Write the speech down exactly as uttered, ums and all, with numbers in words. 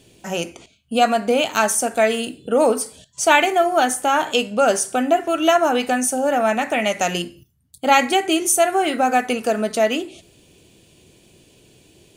आहेत. यामध्ये आज सकाळी रोज साडेनऊ वाजता एक बस पंढरपूरला भाविकांसह रवाना करण्यात आली. राज्यातील सर्व विभागातील कर्मचारी